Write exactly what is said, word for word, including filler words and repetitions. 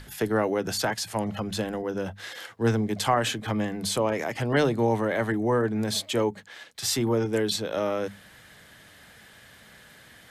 figure out where the saxophone comes in or where the rhythm guitar should come in. So I, I can really go over every word in this joke to see whether there's uh,